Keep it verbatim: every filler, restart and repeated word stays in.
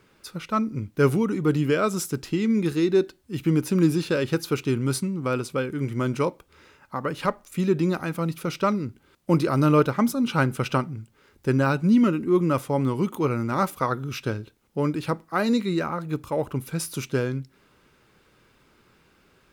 verstanden. Da wurde über diverseste Themen geredet. Ich bin mir ziemlich sicher, ich hätte es verstehen müssen, weil es war ja irgendwie mein Job. Aber ich habe viele Dinge einfach nicht verstanden. Und die anderen Leute haben es anscheinend verstanden. Denn da hat niemand in irgendeiner Form eine Rück- oder eine Nachfrage gestellt. Und ich habe einige Jahre gebraucht, um festzustellen,